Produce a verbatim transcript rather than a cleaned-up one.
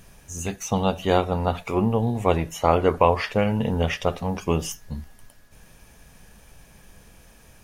Sechshundert Jahre nach Gründung war die Zahl der Baustellen in der Stadt am größten.